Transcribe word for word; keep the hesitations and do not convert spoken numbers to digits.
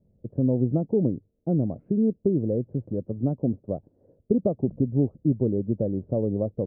Это новый знакомый, а на машине появляется след от знакомства. При покупке двух и более деталей в салоне «Восток»